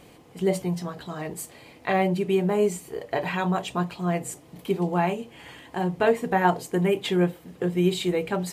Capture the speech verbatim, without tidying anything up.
is listening to my clients, and you'd be amazed at how much my clients give away, uh, both about the nature of, of the issue they come to